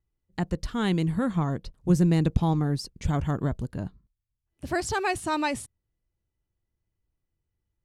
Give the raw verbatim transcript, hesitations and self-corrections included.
at the time in her heart was Amanda Palmer's Trout Heart replica. The first time I saw my